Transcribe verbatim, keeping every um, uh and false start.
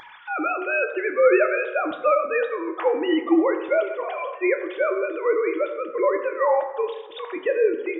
Ska vi börja med det sämsta och det som kom igår kväll från halv tre på kvällen? Det var då investmentbolaget Ratos som skickade ut sin